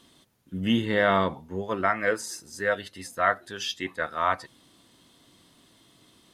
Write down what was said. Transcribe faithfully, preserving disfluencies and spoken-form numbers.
Wie Herr Bourlanges sehr richtig sagte, steht der Rat